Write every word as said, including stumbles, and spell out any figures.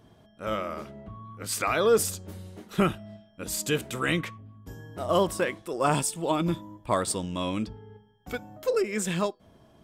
Uh, a stylist? Huh, a stiff drink? I'll take the last one, Parcel moaned. But please help